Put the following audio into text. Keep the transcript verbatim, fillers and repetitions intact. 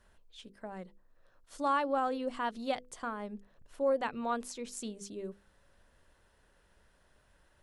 she cried. "Fly while you have yet time, before that monster sees you."